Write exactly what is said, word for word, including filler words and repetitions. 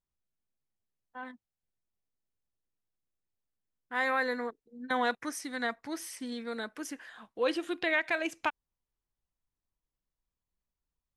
Ai, ai, olha, não, não é possível, não é possível, não é possível. Hoje eu fui pegar aquela espada